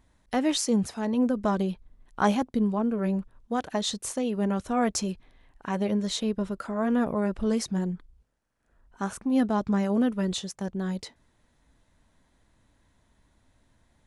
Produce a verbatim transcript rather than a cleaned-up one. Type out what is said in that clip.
Ever since finding the body, I had been wondering what I should say when authority, either in the shape of a coroner or a policeman, asked me about my own adventures that night.